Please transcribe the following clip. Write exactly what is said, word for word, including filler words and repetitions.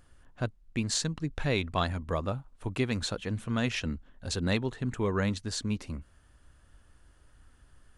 had been simply paid by her brother for giving such information as enabled him to arrange this meeting.